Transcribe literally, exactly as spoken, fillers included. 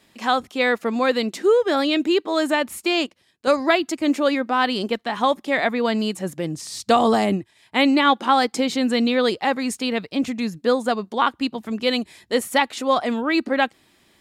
Healthcare for more than two billion people is at stake. The right to control your body and get the healthcare everyone needs has been stolen. And now politicians in nearly every state have introduced bills that would block people from getting the sexual and reproductive